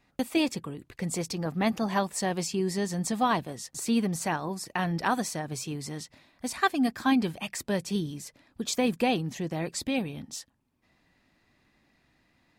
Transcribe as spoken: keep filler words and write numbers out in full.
The theatre group, consisting of mental health service users and survivors, see themselves and other service users as having a kind of expertise which they've gained through their experience.